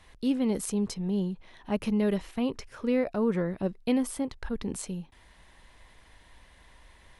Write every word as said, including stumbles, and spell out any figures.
Even, it seemed to me, I could note a faint, clear odor of innocent potency.